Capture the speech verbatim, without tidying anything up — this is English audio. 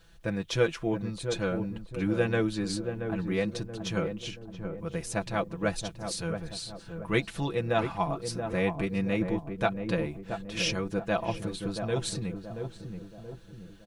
Then the churchwardens turned, blew their noses, and re-entered the church, where they sat out the rest of the service, grateful in their hearts that they had been enabled that day to show that their office was no sinecure.